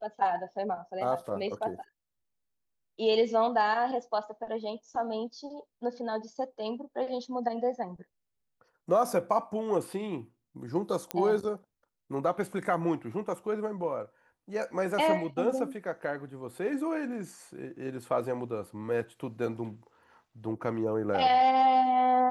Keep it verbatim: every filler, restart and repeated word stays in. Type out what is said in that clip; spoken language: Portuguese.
passada, foi mal, falei Ah, errado, tá, mês ok. passado. E eles vão dar a resposta para a gente somente no final de setembro para a gente mudar em dezembro. Nossa, é papum assim, junta as É, coisas, não dá pra explicar muito, junta as coisas e vai embora. E é- mas essa é, é mudança bem- fica a cargo de vocês ou eles e- eles fazem a mudança? Mete tudo dentro de um, de um caminhão e leva?